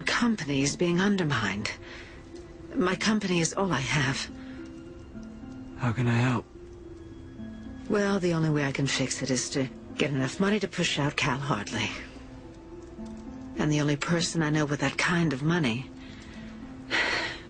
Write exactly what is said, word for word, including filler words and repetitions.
company is being undermined. My company is all I have. How can I help? Well, the only way I can fix it is to get enough money to push out Cal Hartley. And the only person I know with that kind of money